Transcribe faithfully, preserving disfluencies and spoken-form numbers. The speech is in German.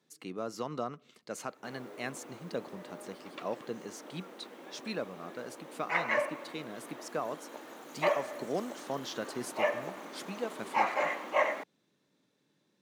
sondern das hat einen ernsten Hintergrund tatsächlich auch, denn es gibt Spielerberater, es gibt Vereine, es gibt Trainer, es gibt Scouts, die aufgrund von Statistiken Spieler verpflichten.